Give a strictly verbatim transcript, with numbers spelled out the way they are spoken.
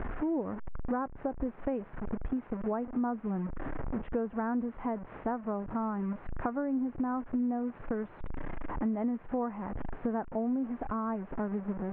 Thor wraps up his face with a piece of white muslin, which goes round his head several times, covering his mouth and nose first, and then his forehead, so that only his eyes are visible.